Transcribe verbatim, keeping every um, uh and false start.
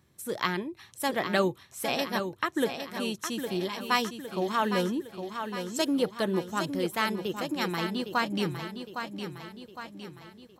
Dự án giai đoạn đầu sẽ gặp áp lực khi chi phí lãi vay, khấu hao lớn. Doanh nghiệp cần một khoảng thời gian để các nhà máy đi qua điểm.